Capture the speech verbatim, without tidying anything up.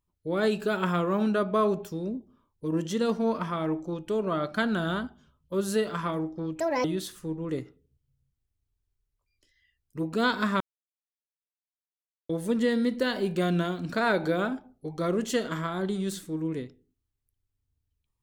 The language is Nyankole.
wahika aha round-about orugireho aha ruguuto rwa kana oze aha ruguuto rwa Yusufu Rure. Ruga aha ovuge mita igana nkaaga ogarukye ahari Yusufu Rure.